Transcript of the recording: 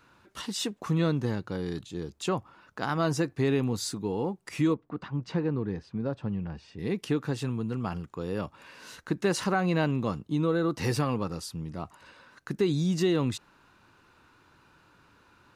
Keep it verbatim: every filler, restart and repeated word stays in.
팔십구 년 대학가요제였죠. 까만색 베레 못 쓰고 귀엽고 당차게 노래했습니다. 전윤아 씨. 기억하시는 분들 많을 거예요. 그때 사랑이 난 건 이 노래로 대상을 받았습니다. 그때 이재영 씨.